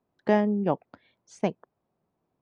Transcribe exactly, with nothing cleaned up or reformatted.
薑肉食